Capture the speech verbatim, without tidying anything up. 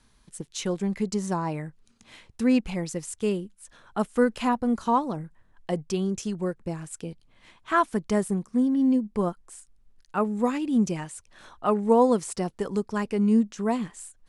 if children could desire. Three pairs of skates, a fur cap and collar, a dainty work basket, half a dozen gleaming new books, a writing desk, a roll of stuff that looked like a new dress,